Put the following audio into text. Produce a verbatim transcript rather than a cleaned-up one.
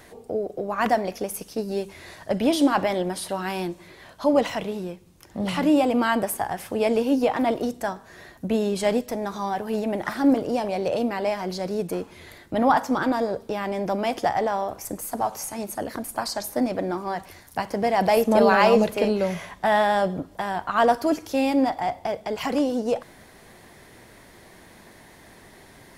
وعدم الكلاسيكية بيجمع بين المشروعين هو الحرية. الحرية اللي ما عندها سقف، ويلي هي أنا لقيتها بجريدة النهار، وهي من أهم القيم يلي قايمة عليها الجريدة من وقت ما أنا يعني انضميت لها سنة سبعة وتسعين، صار لي خمسة عشر سنة بالنهار، بعتبرها بيتي وعائلتي. آه آه على طول كان الحرية هي